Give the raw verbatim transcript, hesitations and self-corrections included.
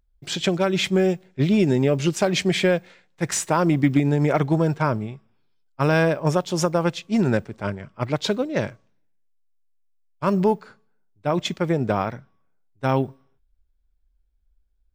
przeciągaliśmy liny, nie obrzucaliśmy się tekstami biblijnymi, argumentami, ale on zaczął zadawać inne pytania. A dlaczego nie? Pan Bóg dał ci pewien dar, dał